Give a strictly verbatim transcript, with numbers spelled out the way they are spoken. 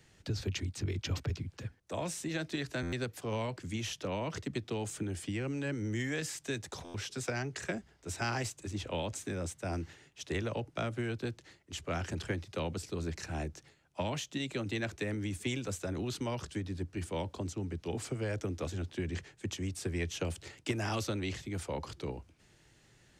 das für die Schweizer Wirtschaft bedeuten? Das ist natürlich dann wieder die Frage, wie stark die betroffenen Firmen müssten die Kosten senken. Das heisst, es ist anzunehmen, dass dann Stellen abbauen würden. Entsprechend könnte die Arbeitslosigkeit ansteigen und je nachdem, wie viel das dann ausmacht, würde der Privatkonsum betroffen werden und das ist natürlich für die Schweizer Wirtschaft genauso ein wichtiger Faktor.